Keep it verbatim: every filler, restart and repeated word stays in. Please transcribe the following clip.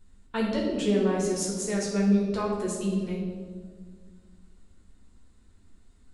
I didn't realize your success when we talked this evening.